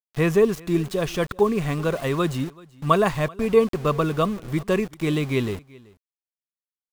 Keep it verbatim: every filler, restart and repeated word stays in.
Hazel स्टीलच्या षटकोनी हॅन्गरऐवजी मला हॅपीडेंट बबल गम वितरित केले गेले.